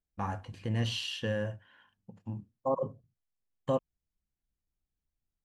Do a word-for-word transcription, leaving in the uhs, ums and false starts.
ما بعتتلناش. آه، طلب.